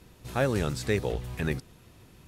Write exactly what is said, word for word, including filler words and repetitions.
highly unstable, and